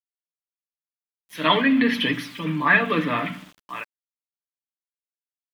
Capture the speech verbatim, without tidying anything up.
Surrounding districts from Maya Bazar are